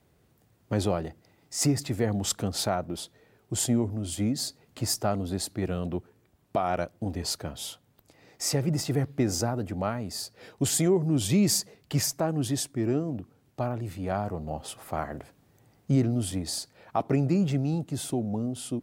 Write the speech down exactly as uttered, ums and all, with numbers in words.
Mas olha, se estivermos cansados, o Senhor nos diz que está nos esperando para um descanso. Se a vida estiver pesada demais, o Senhor nos diz que está nos esperando para aliviar o nosso fardo. E Ele nos diz: aprendei de mim que sou manso